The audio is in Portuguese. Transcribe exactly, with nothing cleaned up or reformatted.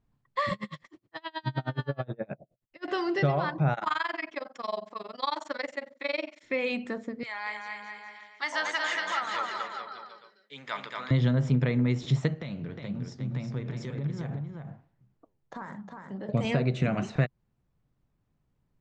Mas olha, Eu tô muito animada, topa? claro que eu topo. Nossa, vai ser perfeita essa viagem. Mas vai ser quando? Então, tô planejando assim pra ir no mês de setembro. Tem uns- tem tempo aí pra se organizar. Tá, tá. Ainda tem Consegue tirar umas férias?